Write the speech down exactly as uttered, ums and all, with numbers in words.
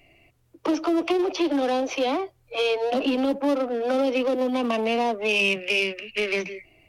Pues como que hay mucha ignorancia, eh, no, y no por no lo digo de una manera de, de, de, de